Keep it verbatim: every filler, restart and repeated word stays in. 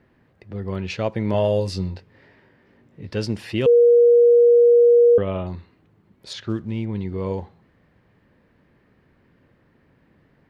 People are going to shopping malls, and it doesn't feel uh, scrutiny when you go